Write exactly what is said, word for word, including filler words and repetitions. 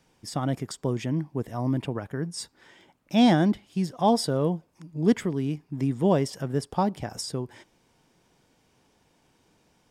Sonic Explosion with Elemental Records. And he's also literally the voice of this podcast. So